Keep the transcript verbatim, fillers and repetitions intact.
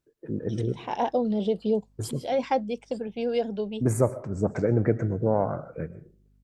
اللي تحققوا من الريفيو، مش بالظبط. اي حد يكتب ريفيو ياخدوا بيه. بالظبط بالظبط، لان بجد الموضوع يعني